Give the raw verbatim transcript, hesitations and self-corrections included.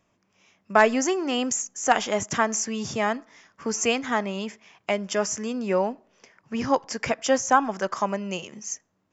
by using names such as Tan Swie Hian Hussein Haniff and Joscelin Yeo we hope to capture some of the common names